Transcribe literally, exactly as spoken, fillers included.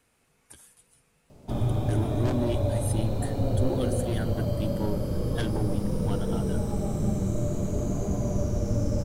And only, I think, two or three hundred people elbowing one another.